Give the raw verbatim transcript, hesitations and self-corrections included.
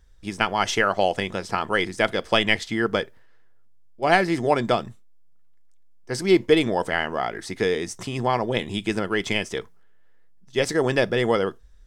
he's not want to share a Hall of Fame because Tom Brady. He's definitely going to play next year, but what happens if he's one and done? There's going to be a bidding war for Aaron Rodgers because teams want to win. He gives them a great chance to. The Jets are going to win that bidding war.